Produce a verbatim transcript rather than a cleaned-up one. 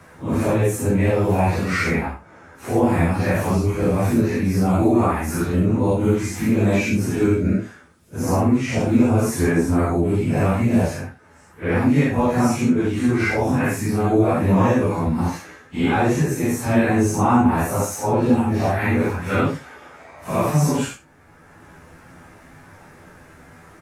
und verletzte mehrere weitere schwer. Vorher hatte er versucht, bewaffnet in die Synagoge einzudringen, um dort möglichst viele Menschen zu töten. Es war nur die stabile Holztür der Synagoge, die er daran hinderte. Wir haben hier im Podcast schon über die Tür gesprochen, als die Synagoge eine neue bekommen hat. Die alte ist jetzt Teil eines Mahnmals, das heute Nachmittag eingepackt wird. Verfassungsschutz